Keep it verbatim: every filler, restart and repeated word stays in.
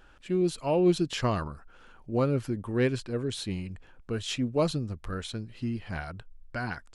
She was always a charmer, one of the greatest ever seen, but she wasn't the person he had backed.